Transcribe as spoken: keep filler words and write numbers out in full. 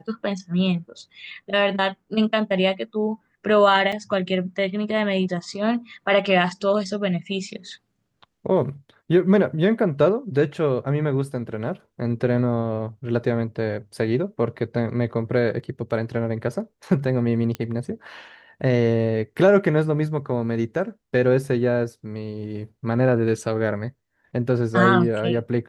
tus pensamientos. La verdad, me encantaría que tú probaras cualquier técnica de meditación para que veas todos esos beneficios. Oh, yo, mira, yo encantado. De hecho, a mí me gusta entrenar. Entreno relativamente seguido porque te- me compré equipo para entrenar en casa. Tengo mi mini gimnasio. Eh, claro que no es lo mismo como meditar, pero ese ya es mi manera de desahogarme. Entonces Ah, ahí, ahí ok. aplico